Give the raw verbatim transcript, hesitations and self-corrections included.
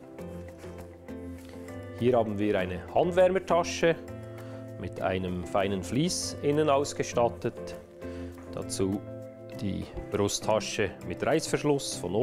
Hier haben wir eine Handwärmertasche mit einem feinen Vlies innen ausgestattet. Dazu die Brusttasche mit Reißverschluss von